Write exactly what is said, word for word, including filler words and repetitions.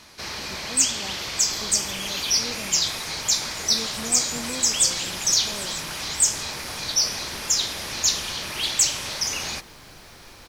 The intellect is of a more stable nature, and is more immovable than the corporeal nature.